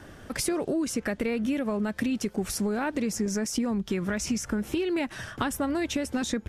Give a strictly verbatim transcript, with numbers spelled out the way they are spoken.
Актер Усик отреагировал на критику в свой адрес из-за съемки в российском фильме. Основную часть нашей